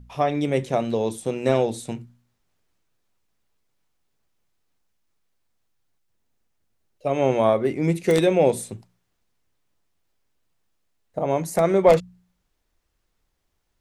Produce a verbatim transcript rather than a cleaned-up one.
Hangi mekanda olsun, ne olsun? Tamam abi. Ümitköy'de mi olsun? Tamam. Sen mi baş